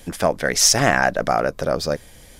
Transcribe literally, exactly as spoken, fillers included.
and felt very sad about it that I was like,